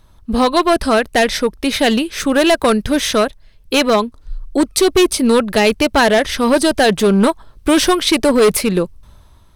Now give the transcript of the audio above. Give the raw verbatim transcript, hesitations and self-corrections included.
ভগবথর তার শক্তিশালী, সুরেলা কণ্ঠস্বর এবং উচ্চ পিচ নোট গাইতে পারার সহজতার জন্য প্রশংসিত হয়েছিল।